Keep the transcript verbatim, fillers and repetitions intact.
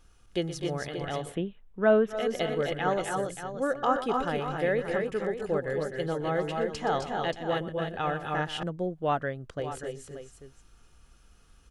Dinsmore and Elsie, Rose and Edward and Allison were occupying very comfortable quarters in a large hotel at one of our fashionable watering places.